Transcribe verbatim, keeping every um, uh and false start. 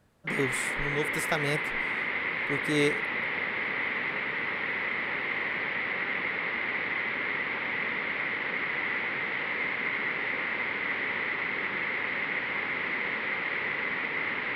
Deus no Novo Testamento, porque